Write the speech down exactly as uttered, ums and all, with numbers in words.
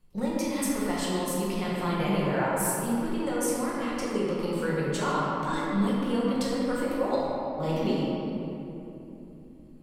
LinkedIn has professionals you can't find anywhere else, including those who aren't actively looking for a new job, but might be open to the perfect role, like me.